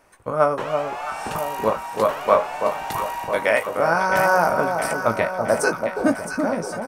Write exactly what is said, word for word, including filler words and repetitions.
Whoa, whoa, whoa, whoa, whoa, whoa, whoa. Okay. Ah, okay. Okay. That's it. That's it. Nice.